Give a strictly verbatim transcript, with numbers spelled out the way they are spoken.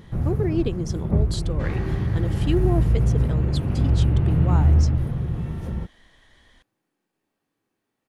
Overeating is an old story, and a few more fits of illness will teach you to be wise.